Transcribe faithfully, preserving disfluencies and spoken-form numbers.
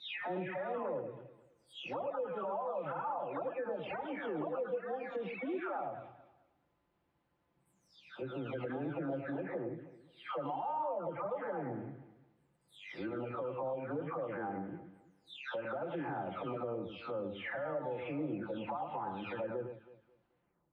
and family. What was it all about? What did it come to? What was it meant to speak of? This is the dimension that's missing from all of the programming, even the so-called good programming, that doesn't have some of those, those terrible themes and plot lines that I just